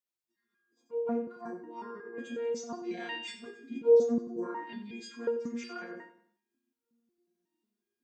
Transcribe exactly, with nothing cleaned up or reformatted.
White card water originates on the edge of the Eagles Report and East Renfrewshire.